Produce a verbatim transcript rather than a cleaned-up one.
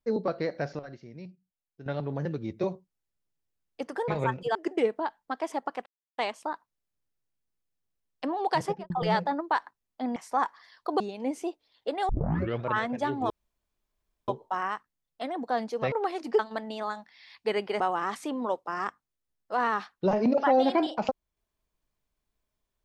ibu pakai Tesla di sini, sedangkan rumahnya begitu. Itu kan masa kilang gede, Pak. Makanya saya pakai Tesla. Emang muka saya kayak kelihatan dong, Pak. Tesla. Kok begini sih? Ini udah panjang loh, Pak. Ini bukan cuma rumahnya juga yang menilang gara-gara bawa SIM loh, Pak. Wah. Lah ini soalnya kan asal